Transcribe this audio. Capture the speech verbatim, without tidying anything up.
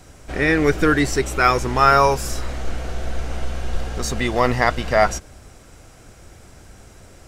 And with thirty-six thousand miles, this will be one happy cast.